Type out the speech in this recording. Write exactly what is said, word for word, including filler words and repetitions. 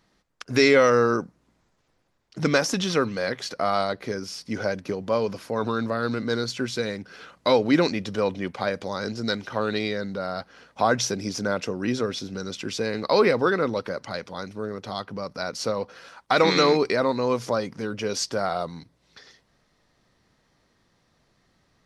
They are the messages are mixed uh, because you had Guilbeault, the former environment minister, saying, "Oh, we don't need to build new pipelines," and then Carney and uh, Hodgson, he's the natural resources minister, saying, "Oh yeah, we're going to look at pipelines. We're going to talk about that." So I don't Hmm. know. I don't know if like they're just um,